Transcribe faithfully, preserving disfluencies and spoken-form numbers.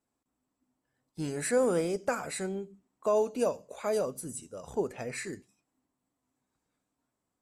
引申为大声高调夸耀自己的后台势力。